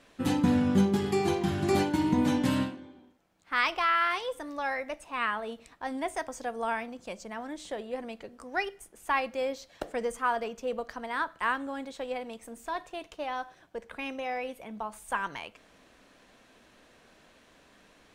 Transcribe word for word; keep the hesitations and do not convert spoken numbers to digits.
Hi guys, I'm Laura Vitale. In this episode of Laura in the Kitchen, I want to show you how to make a great side dish for this holiday table coming up. I'm going to show you how to make some sauteed kale with cranberries and balsamic.